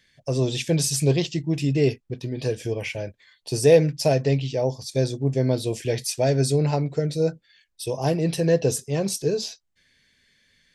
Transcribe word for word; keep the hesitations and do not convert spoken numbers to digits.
Also ich finde, es ist eine richtig gute Idee mit dem Internetführerschein. Zur selben Zeit denke ich auch, es wäre so gut, wenn man so vielleicht zwei Versionen haben könnte. So ein Internet, das ernst ist